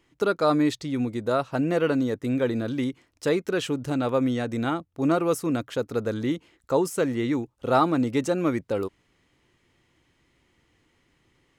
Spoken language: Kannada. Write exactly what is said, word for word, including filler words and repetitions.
ಪುತ್ರಕಾಮೇಷ್ಟಿಯು ಮುಗಿದ ಹನ್ನೆರಡನೆಯ ತಿಂಗಳಿನಲ್ಲಿ ಚೈತ್ರ ಶುದ್ಧ ನವಮಿಯ ದಿನ ಪುನರ್ವಸು ನಕ್ಷತ್ರದಲ್ಲಿ ಕೌಸಲ್ಯೆಯು ರಾಮನಿಗೆ ಜನ್ಮವಿತ್ತಳು.